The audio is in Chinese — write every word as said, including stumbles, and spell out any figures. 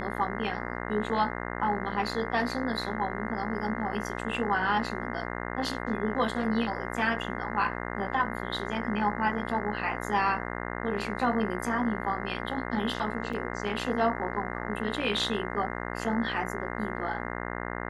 方便。比如说啊，我们还是单身的时候，我们可能会跟朋友一起出去玩啊什么的。但是如果说你有了家庭的话，你的大部分时间肯定要花在照顾孩子啊，或者是照顾你的家庭方面，就很少说是有一些社交活动的。我觉得这也是一个生孩子的弊端。